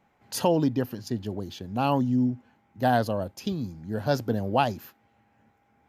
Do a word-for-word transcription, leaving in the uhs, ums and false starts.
totally different situation. Now you guys are a team. You're husband and wife.